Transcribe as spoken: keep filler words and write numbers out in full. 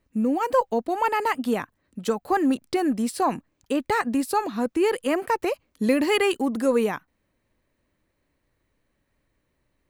ᱱᱚᱶᱟ ᱫᱚ ᱚᱯᱚᱢᱟᱱ ᱟᱱᱟᱜ ᱜᱮᱭᱟ ᱡᱚᱠᱷᱚᱱ ᱢᱤᱫᱴᱟᱝ ᱫᱤᱥᱚᱢ ᱮᱴᱟᱜ ᱫᱤᱥᱚᱢ ᱦᱟᱹᱛᱭᱟᱹᱨ ᱮᱢ ᱠᱟᱛᱮ ᱞᱟᱹᱲᱦᱟᱹᱭ ᱨᱮᱭ ᱩᱫᱽᱜᱟᱹᱣ ᱮᱭᱟ ᱾